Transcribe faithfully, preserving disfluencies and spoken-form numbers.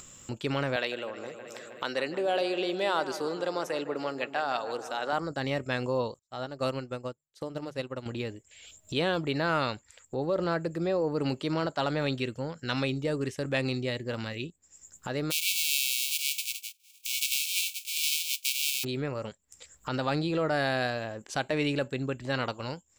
முக்கியமான வேலைகளில் ஒன்று. அந்த ரெண்டு வேலைகள்லையுமே அது சுதந்திரமாக செயல்படுமான்னு கேட்டால் ஒரு சாதாரண தனியார் பேங்கோ சாதாரண கவர்மெண்ட் பேங்கோ சுதந்திரமாக செயல்பட முடியாது. ஏன் அப்படின்னா ஒவ்வொரு நாட்டுக்குமே ஒவ்வொரு முக்கியமான தலைமை வங்கி இருக்கும். நம்ம இந்தியாவுக்கு ரிசர்வ் பேங்க் இந்தியா இருக்கிற மாதிரி அதே மாதிரி வங்கியுமே வரும். அந்த வங்கிகளோட சட்ட விதிகளை பின்பற்றி தான் நடக்கணும்.